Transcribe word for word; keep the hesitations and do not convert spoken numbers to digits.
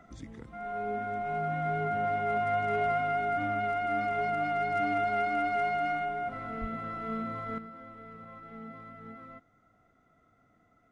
musical.